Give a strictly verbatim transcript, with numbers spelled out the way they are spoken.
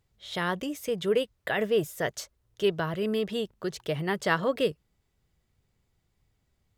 शादी से जुड़े कड़वे सच के बारे में भी कुछ कहना चाहोगे?